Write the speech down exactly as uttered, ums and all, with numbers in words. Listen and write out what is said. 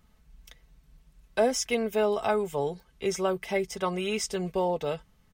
Erskineville Oval is located on the eastern border.